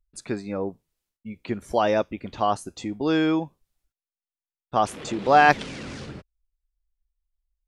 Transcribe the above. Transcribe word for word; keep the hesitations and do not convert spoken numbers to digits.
It's because, you know, you can fly up, you can toss the two blue, toss the two black.